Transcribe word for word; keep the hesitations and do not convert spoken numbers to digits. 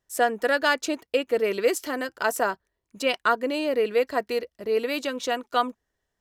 संत्रगाछींत एक रेल्वे स्थानक आसा जें आग्नेय रेल्वे खातीर रेल्वे जंक्शन कम